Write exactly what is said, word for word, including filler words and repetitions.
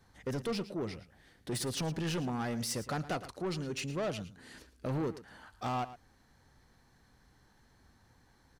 Это тоже кожа. То есть вот что мы прижимаемся, контакт кожный очень важен. Вот. А